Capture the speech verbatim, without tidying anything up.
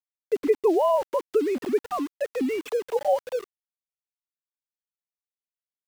Begin the war for me to become second nature to order.